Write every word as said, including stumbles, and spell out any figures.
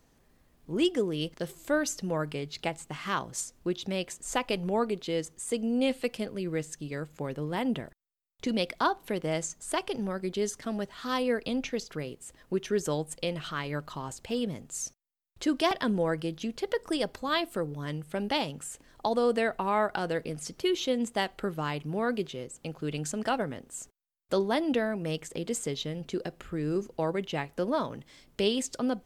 Legally, the first mortgage gets the house, which makes second mortgages significantly riskier for the lender. To make up for this, second mortgages come with higher interest rates, which results in higher cost payments. To get a mortgage, you typically apply for one from banks, although there are other institutions that provide mortgages, including some governments. The lender makes a decision to approve or reject the loan based on the